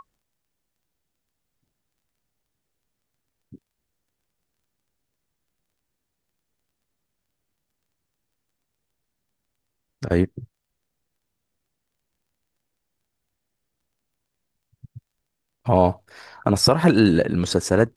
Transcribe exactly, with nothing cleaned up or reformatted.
ايوه. اه، انا الصراحه ال- المسلسلات